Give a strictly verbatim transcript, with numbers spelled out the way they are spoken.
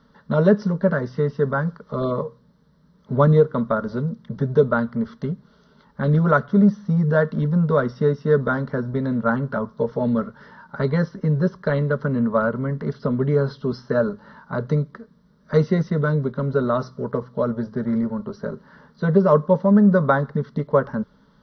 Now let's look at I C I C I Bank uh, one year comparison with the Bank Nifty, and you will actually see that even though I C I C I Bank has been a ranked outperformer, I guess in this kind of an environment, if somebody has to sell, I think I C I C I Bank becomes the last port of call which they really want to sell. So it is outperforming the Bank Nifty quite handsomely.